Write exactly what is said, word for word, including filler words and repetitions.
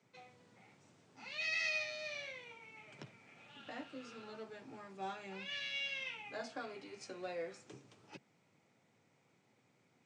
Back is a little bit more volume. That's probably due to layers.